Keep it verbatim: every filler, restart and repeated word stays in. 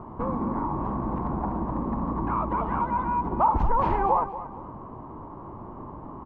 I'll show you what.